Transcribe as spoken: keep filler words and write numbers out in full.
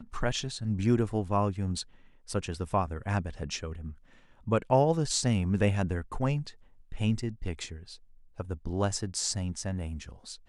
precious and beautiful volumes, such as the Father Abbot had showed him, but all the same they had their quaint, painted pictures of the blessed saints and angels,